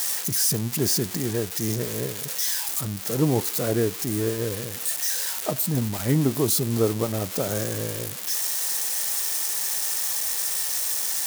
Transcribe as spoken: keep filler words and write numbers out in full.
ایک سمپلسٹی رہتی ہے، انترمکھتا رہتی ہے، اپنے مائنڈ کو سندر بناتا ہے۔